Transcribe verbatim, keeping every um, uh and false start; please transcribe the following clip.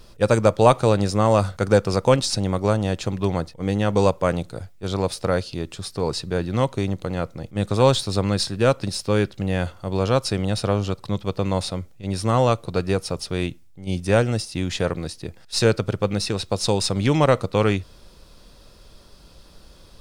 Я тогда плакала, не знала, когда это закончится, не могла ни о чем думать. У меня была паника. Я жила в страхе, я чувствовала себя одинокой и непонятной. Мне казалось, что за мной следят, и не стоит мне облажаться, и меня сразу же ткнут в это носом. Я не знала, куда деться от своей неидеальности и ущербности. Все это преподносилось под соусом юмора, который...